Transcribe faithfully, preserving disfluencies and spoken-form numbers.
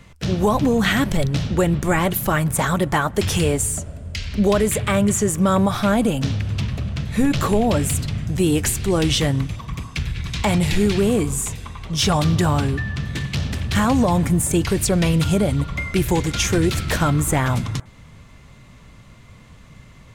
What will happen when Brad finds out about the kiss? What is Angus's mum hiding? Who caused the explosion? And who is John Doe? How long can secrets remain hidden before the truth comes out?